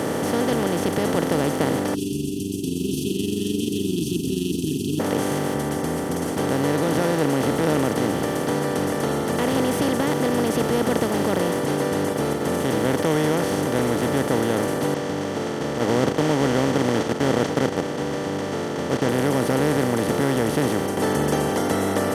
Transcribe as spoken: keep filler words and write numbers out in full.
Son del municipio de Puerto Gaitán. Daniel González, del municipio de San Martín. Argenis Silva, del municipio de Puerto Concordia. Gilberto Vivas, del municipio de Cabullaro. Roberto Mogollón, del municipio de Restrepo. José Lirio González, del municipio de Villavicencio.